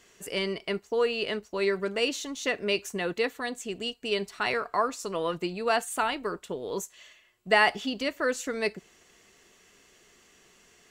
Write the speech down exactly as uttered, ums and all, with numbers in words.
In employee-employer relationship makes no difference. He leaked the entire arsenal of the U S cyber tools. That he differs from Mc